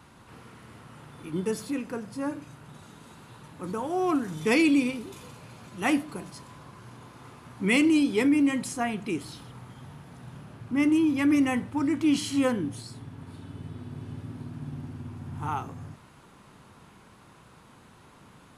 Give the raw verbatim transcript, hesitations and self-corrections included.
industrial culture and all daily life culture. Many eminent scientists, many eminent politicians have